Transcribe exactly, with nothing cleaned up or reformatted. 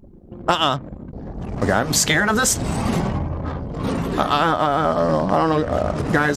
Uh-uh. Okay, I'm scared of this. Uh, uh, I don't know, uh, guys.